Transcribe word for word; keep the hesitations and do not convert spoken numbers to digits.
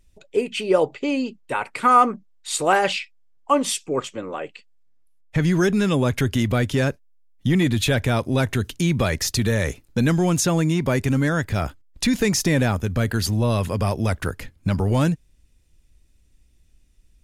H-E-L-P dot com slash unsportsmanlike. Have you ridden an electric e-bike yet? You need to check out Lectric E-Bikes today, the number one selling e-bike in America. Two things stand out that bikers love about Lectric. Number one,